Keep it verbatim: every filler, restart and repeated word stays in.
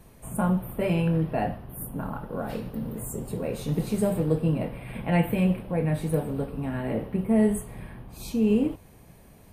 something that's not right in this situation. But she's overlooking it. And I think right now she's overlooking at it because she